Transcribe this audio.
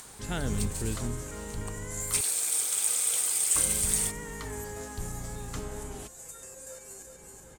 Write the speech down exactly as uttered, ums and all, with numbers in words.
Time in prison.